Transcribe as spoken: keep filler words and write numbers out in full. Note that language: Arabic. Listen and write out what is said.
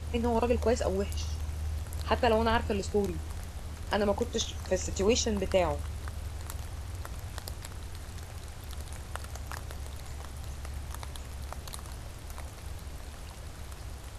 ان هو راجل كويس او وحش، حتى لو انا عارفه الستوري انا ما كنتش في السيتويشن بتاعه.